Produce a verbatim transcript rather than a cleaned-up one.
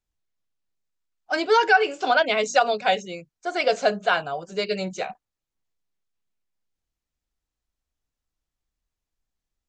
哦，你不知道高领是什么，那你还笑那么开心，这是一个称赞啊！我直接跟你讲，